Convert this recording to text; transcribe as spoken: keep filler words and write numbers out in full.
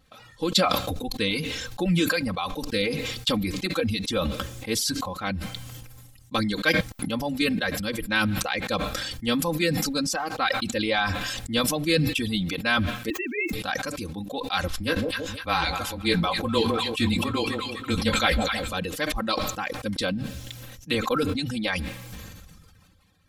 hỗ trợ của quốc tế cũng như các nhà báo quốc tế trong việc tiếp cận hiện trường hết sức khó khăn. Bằng nhiều cách, nhóm phóng viên Đài Tiếng nói Việt Nam tại Ai Cập, nhóm phóng viên thông tấn xã tại Italia, nhóm phóng viên truyền hình Việt Nam vê tê vê tại các tiểu vương quốc Ả Rập Nhất và các phóng viên báo quân đội, truyền hình quân đội được nhập cảnh và được phép hoạt động tại Tâm Chấn để có được những hình ảnh